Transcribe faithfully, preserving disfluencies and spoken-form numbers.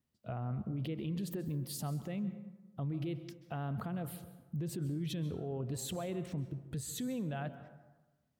um, we get interested in something and we get um, kind of disillusioned or dissuaded from p- pursuing that